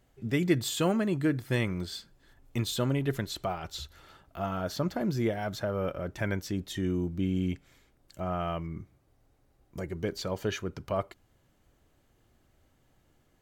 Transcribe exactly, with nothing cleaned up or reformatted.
they did so many good things in so many different spots. Uh, sometimes the Avs have a, a tendency to be um, like a bit selfish with the puck.